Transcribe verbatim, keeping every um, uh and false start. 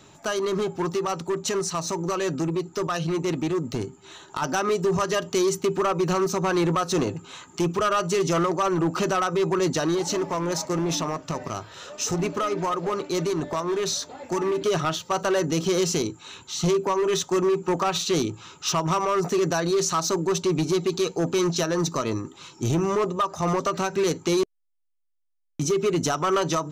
রাস্তায় নেমে প্রতিবাদ করছেন শাসক দলের দুর্বৃত্ত বাহিনীদের বিরুদ্ধে। আগামী দু হাজার তেইশ ত্রিপুরা বিধানসভা নির্বাচনের ত্রিপুরা রাজ্যের জনগণ রুখে দাঁড়াবে বলে জানিয়েছেন কংগ্রেস কর্মী সমর্থকরা। সুদীপ রায় বর্মন এদিন কংগ্রেস কর্মীকে হাসপাতালে দেখে এসে সেই কংগ্রেস কর্মী প্রকাশ্যেই সভামঞ্চ থেকে দাঁড়িয়ে শাসক গোষ্ঠী বিজেপিকে ওপেন চ্যালেঞ্জ করেন। হিম্মত বা ক্ষমতা থাকলে তেইশ বিজেপির জাবানা জব্দ